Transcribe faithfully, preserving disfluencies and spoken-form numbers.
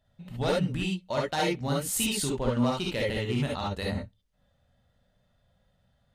One B और type one सी supernova की category में आते हैं।